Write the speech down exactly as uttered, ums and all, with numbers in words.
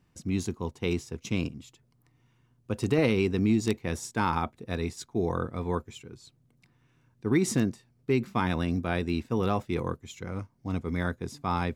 musical tastes have changed. But today, the music has stopped at a score of orchestras. The recent big filing by the Philadelphia Orchestra, one of America's five